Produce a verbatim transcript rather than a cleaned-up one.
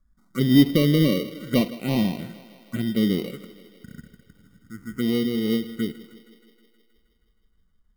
And ye shall know that I am the Lord. This is the word of the Lord.